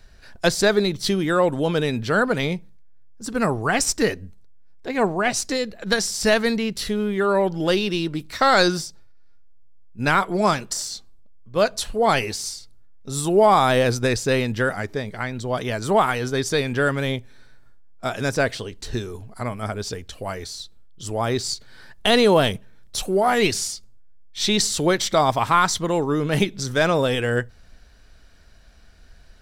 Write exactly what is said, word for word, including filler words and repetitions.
A seventy-two-year-old woman in Germany has been arrested. They arrested the seventy-two-year-old lady because not once, but twice, Zwei, as they say in Germany, I think, ein Zwei, yeah, Zwei, as they say in Germany, uh, and that's actually two. I don't know how to say twice. Zweiss. Anyway, twice she switched off a hospital roommate's ventilator